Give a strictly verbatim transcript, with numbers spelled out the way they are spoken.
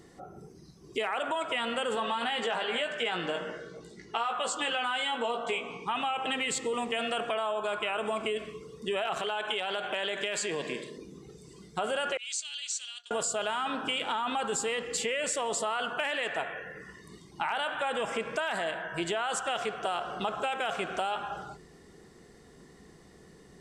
कि अरबों के अंदर ज़माने जहलियत के अंदर आपस में लड़ाइयाँ बहुत थीं। हम आपने भी स्कूलों के अंदर पढ़ा होगा कि अरबों की जो है अखलाकी हालत पहले कैसी होती थी। हज़रत ईसा अलैहिस्सलाम की आमद से छः सौ साल पहले तक अरब का जो ख़ित्ता है, हिजाज़ का ख़ित्ता, मक्का का ख़ित्ता,